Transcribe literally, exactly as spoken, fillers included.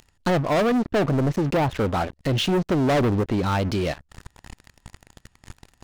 I have already spoken to Missus Gaster about it, and she is delighted with the idea.